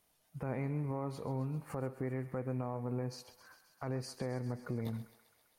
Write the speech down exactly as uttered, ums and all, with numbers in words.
The inn was owned for a period by the novelist Alistair MacLean.